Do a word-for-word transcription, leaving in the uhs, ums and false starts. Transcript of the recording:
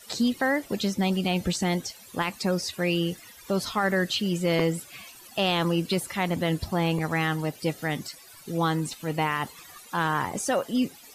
kefir, which is ninety-nine percent lactose-free, those harder cheeses, and we've just kind of been playing around with different ones for that. Uh, so you